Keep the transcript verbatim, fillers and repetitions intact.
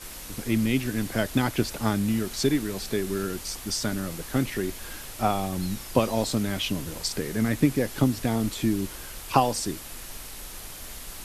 a major impact, not just on New York City real estate, where it's the center of the country, um, but also national real estate. And I think that comes down to policy.